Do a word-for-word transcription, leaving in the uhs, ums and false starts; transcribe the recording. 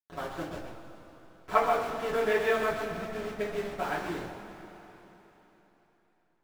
마찬가지. 가만히 밀어내줘야 마침 믿음이 생기는 거 아니에요.